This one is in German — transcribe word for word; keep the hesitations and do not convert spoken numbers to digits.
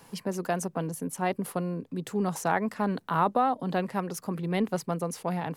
nicht mehr so ganz, ob man das in Zeiten von MeToo noch sagen kann, aber, und dann kam das Kompliment, was man sonst vorher einfach